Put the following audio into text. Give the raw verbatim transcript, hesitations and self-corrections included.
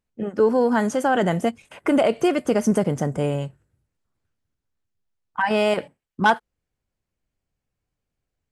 음, 노후한 시설의 냄새? 근데 액티비티가 진짜 괜찮대. 아예 맛,